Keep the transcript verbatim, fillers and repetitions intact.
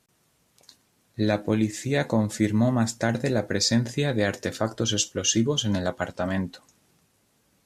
La policía confirmó más tarde la presencia de artefactos explosivos en el apartamento.